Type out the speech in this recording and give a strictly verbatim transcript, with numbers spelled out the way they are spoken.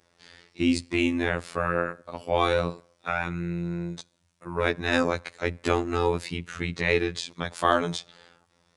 he's been there for a while, and right now, like, I don't know if he predated McFarland